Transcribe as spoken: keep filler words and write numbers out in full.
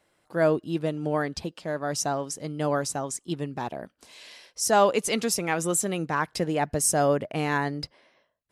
grow even more and take care of ourselves and know ourselves even better. So it's interesting. I was listening back to the episode, and